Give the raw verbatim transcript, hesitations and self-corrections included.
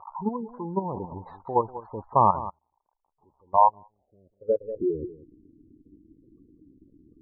Who is the Lord of this fourth farm? It belongs to the